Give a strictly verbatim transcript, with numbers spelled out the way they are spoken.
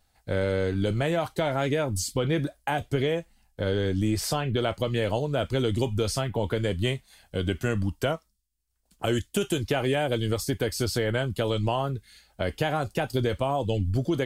Euh, le meilleur corps en guerre disponible après euh, les cinq de la première ronde, après le groupe de cinq qu'on connaît bien euh, depuis un bout de temps. A eu toute une carrière à l'Université Texas A and M, Kellen Mond, euh, quarante-quatre départs, donc beaucoup